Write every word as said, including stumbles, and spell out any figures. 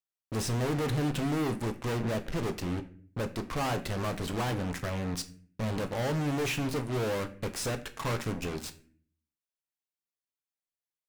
This enabled him to move with great rapidity, but deprived him of his wagon trains and of all munitions of war except cartridges.